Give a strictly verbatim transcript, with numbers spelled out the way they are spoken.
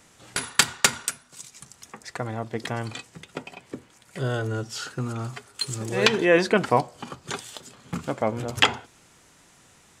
It's coming out big time. En het is gonna... Yeah, it's gonna fall. No problem though.